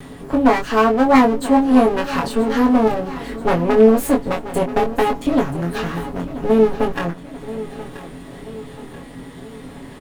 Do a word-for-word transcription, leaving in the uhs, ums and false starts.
คุณหมอคะเมื่อวานช่วงเย็นนะคะช่วงห้าโมงเหมือนมันรู้สึกแบบเจ็บแป๊บๆที่หลังนะคะไม่รู้เป็นอะไร